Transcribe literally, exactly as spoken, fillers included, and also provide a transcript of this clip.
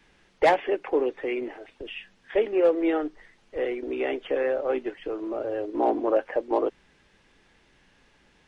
دفع پروتئین هستش. خیلی ها میان میگن که آی دکتر ما مرتب ما رو